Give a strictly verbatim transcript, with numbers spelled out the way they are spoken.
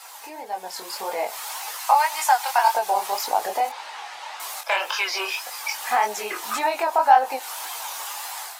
Chiudi la महसूस ਉਹ ਜੀ ਸਭ ਤੋਂ ਪਹਿਲਾਂ ਤਾਂ ਬਹੁਤ ਬਹੁਤ ਸਵਾਗਤ ਹੈ। ਥੈਂਕ ਯੂ ਜੀ। ਹਾਂਜੀ ਜਿਵੇਂ ਕਿ ਆਪਾਂ ਗੱਲ ਕੀਤੀ